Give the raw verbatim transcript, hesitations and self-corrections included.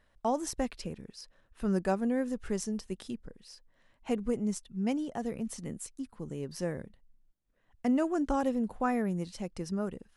All the spectators, from the governor of the prison to the keepers, had witnessed many other incidents equally absurd, and no one thought of inquiring the detective's motive.